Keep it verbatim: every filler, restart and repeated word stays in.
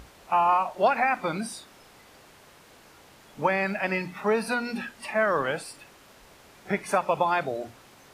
Uh, what happens when an imprisoned terrorist picks up a Bible